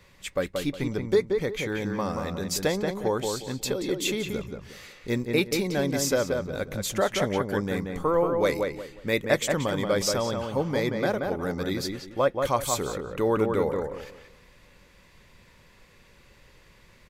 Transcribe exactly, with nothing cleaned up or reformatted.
by keeping the big picture in mind and staying the course until you achieve them. In eighteen ninety-seven, a construction worker named Pearl Waite made extra money by selling homemade medical remedies like cough syrup door to door.